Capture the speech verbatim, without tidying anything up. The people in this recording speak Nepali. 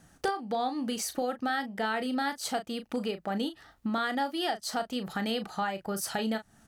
बम विस्फोटमा गाडीमा क्षति पुगे पनि मानवीय क्षति भने भएको छैन।